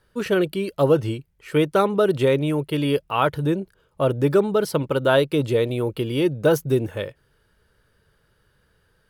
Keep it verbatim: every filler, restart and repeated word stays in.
पर्युषण की अवधि श्वेतांबर जैनियों के लिए आठ दिन और दिगंबर संप्रदाय के जैनियों के लिए दस दिन है।